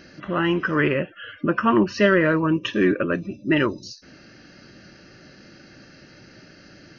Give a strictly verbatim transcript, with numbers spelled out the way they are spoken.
playing career, McConnell-Serio won two Olympic medals.